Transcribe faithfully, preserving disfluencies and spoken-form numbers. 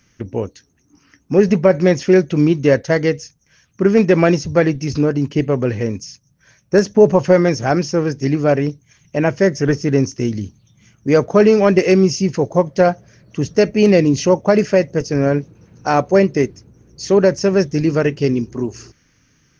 report. Most departments failed to meet their targets, proving the municipality is not in capable hands. This poor performance harms service delivery and affects residents daily. We are calling on the M E C for COGTA to step in and ensure qualified personnel are appointed so that service delivery can improve.